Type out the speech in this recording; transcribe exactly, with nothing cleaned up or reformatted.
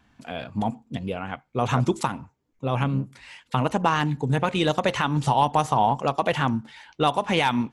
เอ่อม็อบอย่างเดียวนะครับเราทำทุกฝั่งเราทำฝั่งรัฐบาลกลุ่มไทยพรรคดีเราก็ไปทำสอปสเราก็ไปทำเราก็พยายาม